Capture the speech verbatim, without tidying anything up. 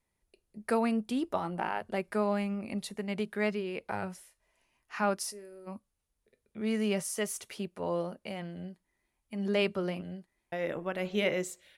going deep on that, like going into the nitty-gritty of how to really assist people in in labeling. What I hear is